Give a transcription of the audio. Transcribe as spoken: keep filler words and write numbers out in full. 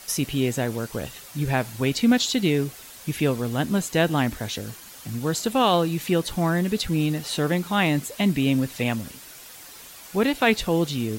C P As I work with. You have way too much to do, you feel relentless deadline pressure, and worst of all, you feel torn between serving clients and being with family. What if I told you